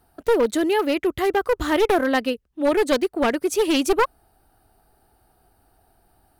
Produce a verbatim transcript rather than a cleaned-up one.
ମତେ ଓଜନିଆ ୱେଟ୍ ଉଠାଇବାକୁ ଭାରି ଡର ଲାଗେ । ମୋର ଯଦି କୁଆଡୁ କିଛି ହେଇଯିବ?